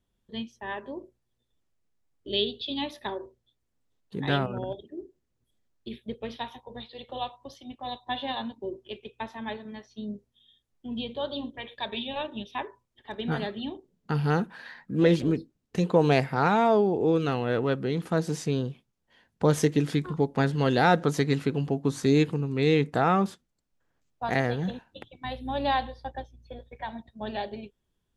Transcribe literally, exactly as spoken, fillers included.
condensado, leite e Nescau. Que Aí da hora. molho e depois faço a cobertura e coloco por cima e coloco pra gelar no bolo. Porque tem que passar mais ou menos assim um dia todinho pra ele ficar bem geladinho, sabe? Ficar bem Ah, molhadinho. aham. Mas Gostoso. me- tem como errar ou, ou não? É, ou é bem fácil assim. Pode ser que ele fique um pouco mais molhado, pode ser que ele fique um pouco seco no meio e tal. Pode É, ser que né? ele fique mais molhado, só que assim, se ele ficar muito molhado, ele